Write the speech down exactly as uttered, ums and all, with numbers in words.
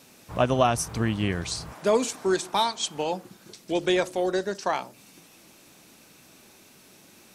by the last three years. Those responsible will be afforded a trial.